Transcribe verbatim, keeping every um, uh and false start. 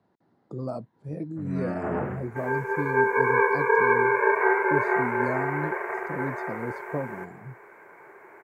LaPaglia has volunteered as an actor with the Young Storytellers program.